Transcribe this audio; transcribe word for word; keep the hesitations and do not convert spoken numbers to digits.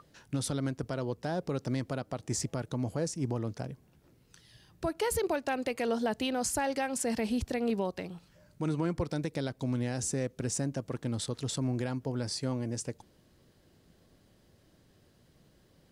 no solamente para votar, pero también para participar como juez y voluntario. ¿Por qué es importante que los latinos salgan, se registren y voten? Bueno, es muy importante que la comunidad se presente porque nosotros somos una gran población en este